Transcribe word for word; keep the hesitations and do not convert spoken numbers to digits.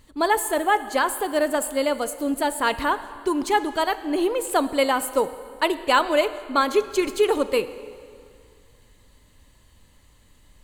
मला सर्वात जास्त गरज असलेल्या वस्तूंचा साठा तुमच्या दुकानात नेहमीच संपलेला असतो आणि त्यामुळे माझी चिडचिड होते.